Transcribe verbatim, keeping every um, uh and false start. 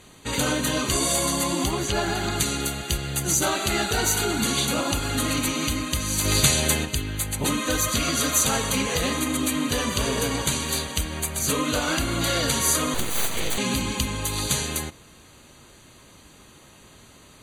Keine Rose, sag mir, dass du mich noch liebst und dass diese Zeit nie enden wird, solange es uns gibt.